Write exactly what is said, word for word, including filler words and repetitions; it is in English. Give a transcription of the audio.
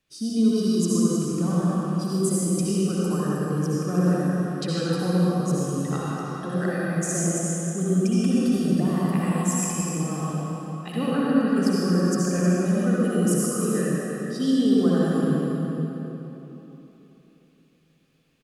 He knew he was going to be gone. He would send a tape recorder with his brother to record what was being taught. Elder Aaron says, when the deacon came back, I asked him why. I don't remember his words, but I remember it was clear. He knew what I knew.